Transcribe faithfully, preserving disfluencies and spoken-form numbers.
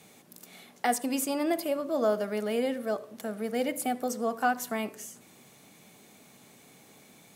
As can be seen in the table below, the related, the related samples Wilcox ranks